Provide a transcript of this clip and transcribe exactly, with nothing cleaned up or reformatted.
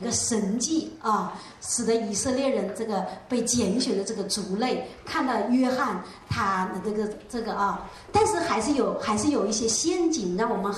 一个神迹啊，使得以色列人这个被拣选的这个族类看到约翰他的这个这个啊，但是还是有还是有一些陷阱让我们